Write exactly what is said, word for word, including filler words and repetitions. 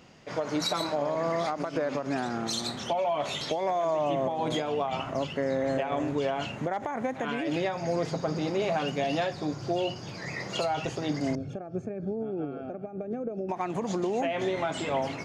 Ekor hitam. Oh, apa tuh ekornya? Polos. Polos. Cipau Jawa. Oke. Okay. Ya Om ya. Berapa harga tadi? Nah, ini yang mulus seperti ini harganya cukup seratus ribu. Seratus ribu. Uh, Terpantaunya udah mau makan fur belum? Semi masih Om.